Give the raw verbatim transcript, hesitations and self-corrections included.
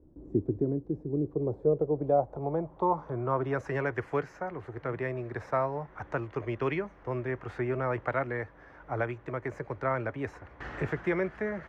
Sí, efectivamente, según información recopilada hasta el momento, no habría señales de fuerza. Los sujetos habrían ingresado hasta el dormitorio, donde procedieron a dispararle a la víctima que se encontraba en la pieza. Efectivamente,